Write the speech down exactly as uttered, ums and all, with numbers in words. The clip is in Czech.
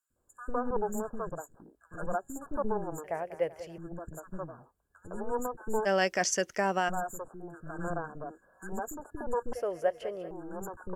Kde dřív se lékař setkává, jsou zatčení